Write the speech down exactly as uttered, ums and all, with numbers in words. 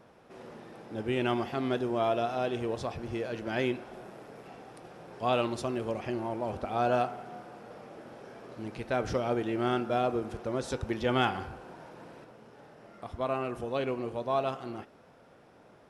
نبينا محمد وعلى آله وصحبه أجمعين. قال المصنف رحمه الله تعالى من كتاب شعب الإيمان باب في التمسك بالجماعة. أخبرنا الفضيل بن فضالة أن